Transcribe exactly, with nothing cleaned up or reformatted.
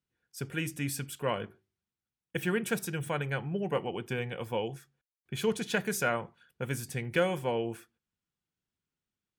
so please do subscribe. If you're interested in finding out more about what we're doing at Evolve, be sure to check us out by visiting go evolve